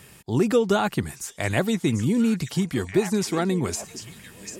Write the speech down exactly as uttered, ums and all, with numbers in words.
legal documents, and everything you need to keep your business running with